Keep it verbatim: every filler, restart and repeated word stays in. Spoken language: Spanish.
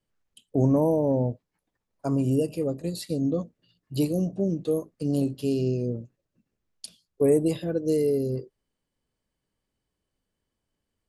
uno, a medida que va creciendo, llega un punto en el que puede dejar de,